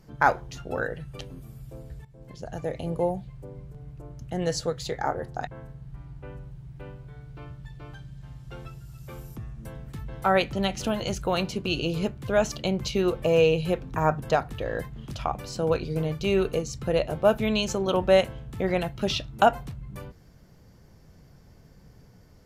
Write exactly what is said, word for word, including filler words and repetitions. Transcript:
outward. There's the other angle. And this works your outer thigh. All right, the next one is going to be a hip thrust into a hip abductor top. So what you're gonna do is put it above your knees a little bit. You're gonna push up